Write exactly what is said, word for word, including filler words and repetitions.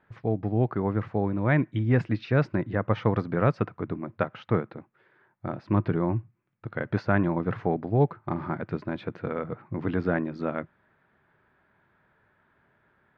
Overflow блок и Overflow inline. И если честно, я пошел разбираться, такой думаю, так, что это? А, смотрю, такое описание Overflow блок. Ага, это значит э, вылезание за